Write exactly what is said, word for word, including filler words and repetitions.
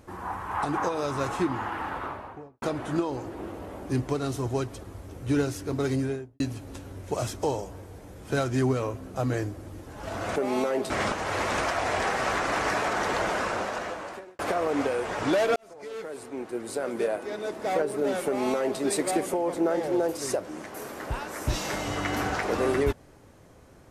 and others like him who have come to know the importance of what Julius Kambarage Nyerere did for us all. Fare thee well. Amen. From nineteen calendar. Let us give President of Zambia, President from nineteen sixty-four to nineteen ninety-seven.